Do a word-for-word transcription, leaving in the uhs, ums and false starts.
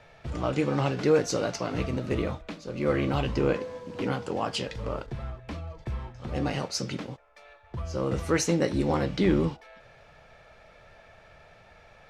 A lot of people don't know how to do it, so that's why I'm making the video. So if you already know how to do it, you don't have to watch it, but um, it might help some people. So the first thing that you want to do